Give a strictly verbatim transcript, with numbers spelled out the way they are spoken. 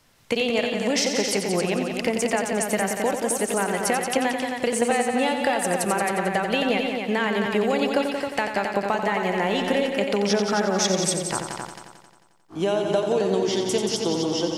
Тренер высшей категории, кандидат в мастера спорта Светлана Тяпкина призывает не оказывать морального давления на олимпиоников, так как попадание на игры – это уже хороший результат. Я довольна уже тем, что он уже